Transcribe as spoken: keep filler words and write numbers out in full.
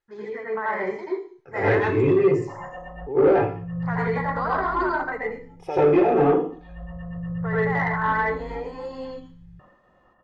Isso parece. Tadinho. Ué? Sabia tá todo mundo lá pra ele. Sabia não. Pois é, aí ele